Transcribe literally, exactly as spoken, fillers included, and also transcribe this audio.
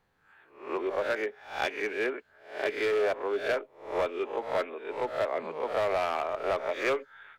Lo que pasa es que hay que ver, hay que aprovechar cuando, cuando te toca, cuando toca la, la ocasión,